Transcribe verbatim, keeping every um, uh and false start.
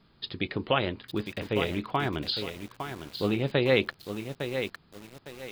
to be compliant with the F A A requirements. Well, the F A A, well, the F A A, well, the F A A